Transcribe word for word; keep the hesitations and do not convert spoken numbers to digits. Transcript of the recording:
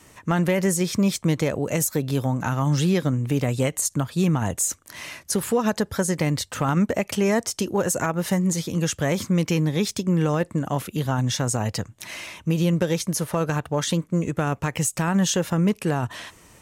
Man werde sich nicht mit der U S-Regierung arrangieren, weder jetzt noch jemals. Zuvor hatte Präsident Trump erklärt, die U S A befänden sich in Gesprächen mit den richtigen Leuten auf iranischer Seite. Medienberichten zufolge hat Washington über pakistanische Vermittler